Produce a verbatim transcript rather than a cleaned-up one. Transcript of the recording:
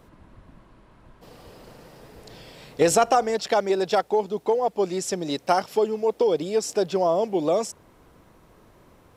Exatamente, Camila. De acordo com a Polícia Militar, foi um motorista de uma ambulância